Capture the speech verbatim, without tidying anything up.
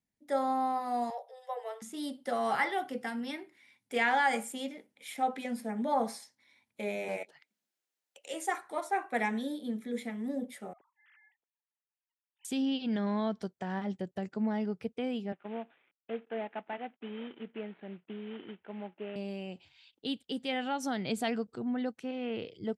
Un bomboncito, algo que también te haga decir yo pienso en vos. Eh, Total. Esas cosas para mí influyen mucho. Sí, no, total, total, como algo que te diga, como estoy acá para ti y pienso en ti y como que, y, y tienes razón, es algo como lo que, lo